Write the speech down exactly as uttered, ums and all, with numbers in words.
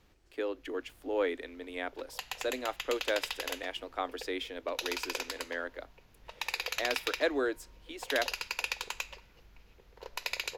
killed George Floyd in Minneapolis, setting off protests and a national conversation about racism in America. As for Edwards, he strapped